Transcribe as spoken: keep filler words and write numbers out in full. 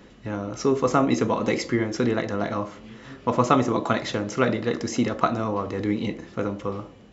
ya so for some it's about the experience so they like the light off but for some it's about connection so like they like to see their partner while they're doing it for example